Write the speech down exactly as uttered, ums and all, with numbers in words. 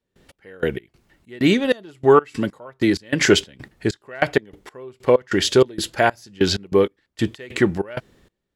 parody. Yet even at his worst, McCarthy is interesting. His crafting of prose poetry still leaves passages in the book to take your breath.